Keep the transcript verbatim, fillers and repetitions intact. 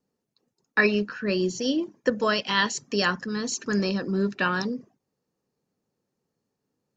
"Are you crazy?" the boy asked the alchemist when they had moved on.